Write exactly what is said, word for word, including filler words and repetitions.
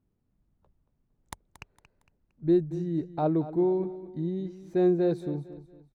Beji aluku i senzesu.